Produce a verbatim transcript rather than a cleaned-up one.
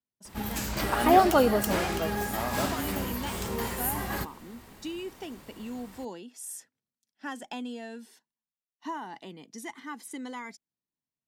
하얀 거 입어서 그런 거 있어. Do you think that your voice has any of her in it? Does it have similarity?